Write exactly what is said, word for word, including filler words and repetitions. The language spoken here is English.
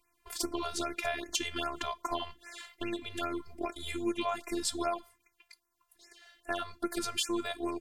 comfortableasok at gmail dot com and let me know what you would like as well, um, because I'm sure that will